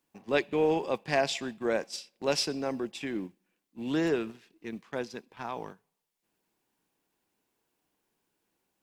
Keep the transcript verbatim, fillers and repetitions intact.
Let go of past regrets. Lesson number two, live in present power.